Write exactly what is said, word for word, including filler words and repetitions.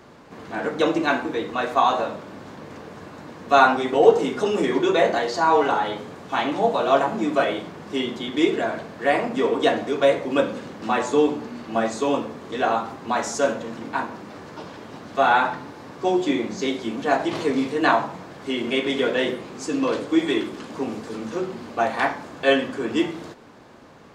À, rất giống tiếng Anh quý vị, my father. Và người bố thì không hiểu đứa bé tại sao lại hoảng hốt và lo lắng như vậy, thì chỉ biết là ráng dỗ dành đứa bé của mình, my son, my son, nghĩa là my son trong tiếng Anh. Và câu chuyện sẽ diễn ra tiếp theo như thế nào thì ngay bây giờ đây xin mời quý vị cùng thưởng thức bài hát El König.